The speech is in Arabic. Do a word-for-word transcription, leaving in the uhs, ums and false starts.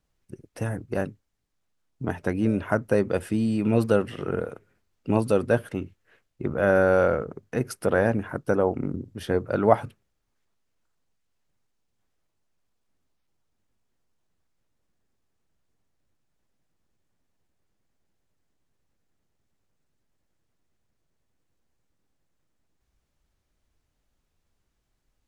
تعب يعني. محتاجين حتى يبقى في مصدر مصدر دخل، يبقى اكسترا يعني، حتى لو مش هيبقى لوحده.